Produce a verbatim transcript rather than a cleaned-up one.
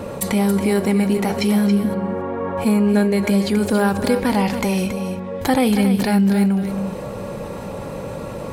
de audio de meditación en donde te ayudo a prepararte para ir entrando en un